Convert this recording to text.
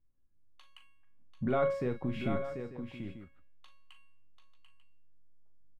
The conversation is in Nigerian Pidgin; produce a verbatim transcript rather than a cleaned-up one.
Black circle shape.